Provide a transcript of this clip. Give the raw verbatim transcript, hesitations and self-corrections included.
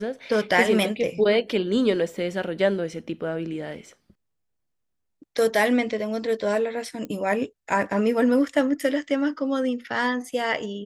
que siento que Totalmente, puede que el niño no esté desarrollando ese tipo de habilidades. totalmente, te encuentro toda la razón. Igual, a, a mí igual me gustan mucho los temas como de infancia